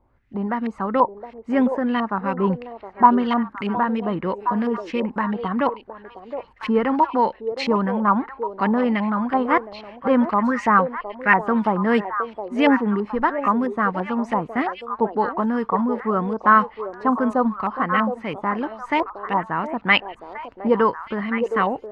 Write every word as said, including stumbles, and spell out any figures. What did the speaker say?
đến ba mươi sáu độ. Riêng Sơn La và Hòa Bình ba mươi lăm đến ba mươi bảy độ, có nơi trên ba mươi tám độ. Phía Đông Bắc Bộ, chiều nắng nóng, có nơi nắng nóng gay gắt, đêm có mưa rào và dông vài nơi. Riêng vùng núi phía Bắc có mưa rào và dông rải rác, cục bộ có nơi có mưa vừa mưa to. Trong cơn dông có khả năng xảy ra lốc sét và gió giật mạnh. Nhiệt độ từ hai mươi sáu